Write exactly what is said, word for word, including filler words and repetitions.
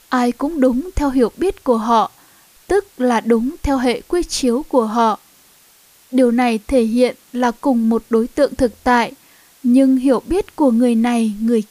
ai cũng đúng theo hiểu biết của họ, tức là đúng theo hệ quy chiếu của họ. Điều này thể hiện là cùng một đối tượng thực tại, nhưng hiểu biết của người này, người